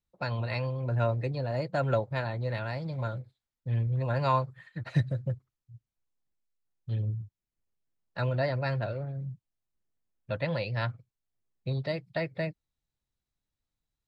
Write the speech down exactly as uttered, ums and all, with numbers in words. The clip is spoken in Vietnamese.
Bằng mình ăn bình thường kiểu như là lấy tôm luộc hay là như nào đấy, nhưng mà ừ, nhưng mà nó ngon. Ừ. Ông bên đó ông có ăn thử đồ tráng miệng hả? Như trái trái trái